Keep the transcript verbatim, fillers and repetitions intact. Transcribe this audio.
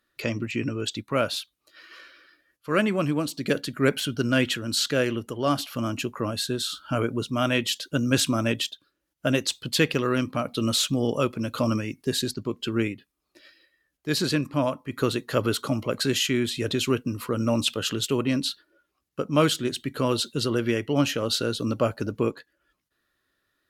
Cambridge University Press. For anyone who wants to get to grips with the nature and scale of the last financial crisis, how it was managed and mismanaged, and its particular impact on a small open economy, this is the book to read. This is in part because it covers complex issues, yet is written for a non-specialist audience, but mostly it's because, as Olivier Blanchard says on the back of the book,